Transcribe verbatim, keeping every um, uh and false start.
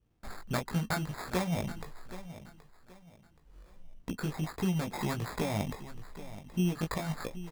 make him understand. Because he still makes you understand. He is a Catholic.